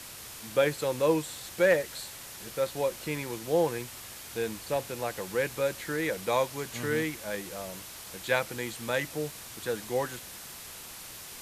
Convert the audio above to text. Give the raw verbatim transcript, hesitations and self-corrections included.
based on those specs, if that's what Kenny was wanting, then something like a redbud tree, a dogwood tree, mm-hmm. a, um, a Japanese maple, which has gorgeous